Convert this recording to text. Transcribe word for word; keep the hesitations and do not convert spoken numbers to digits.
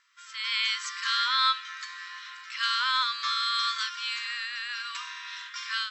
Says come, come all of you. Come.